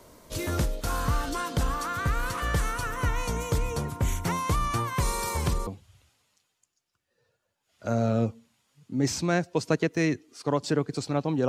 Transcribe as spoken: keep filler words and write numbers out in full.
My jsme v podstatě ty skoro tři roky, co jsme na tom dělali,